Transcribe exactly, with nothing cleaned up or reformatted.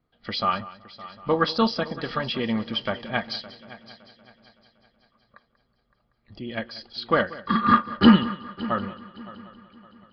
for psi, but we're still second differentiating with respect to x. dx squared. Pardon me.